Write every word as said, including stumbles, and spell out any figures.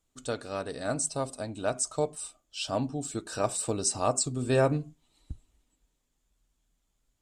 Sucht da gerade ernsthaft ein Glatzkopf Shampoo für kraftvolles Haar zu bewerben?